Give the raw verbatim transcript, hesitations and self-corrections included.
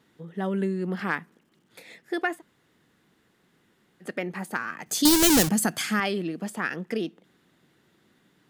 เราลืมค่ะคือภาษาจะเป็นภาษาที่ไม่เหมือนภาษาไทยหรือภาษาอังกฤษ